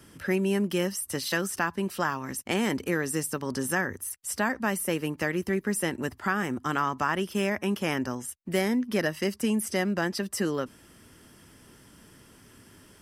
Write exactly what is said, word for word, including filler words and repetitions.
premium gifts to show-stopping flowers, and irresistible desserts. Start by saving thirty-three percent with Prime on all body care and candles. Then get a fifteen-stem bunch of tulips.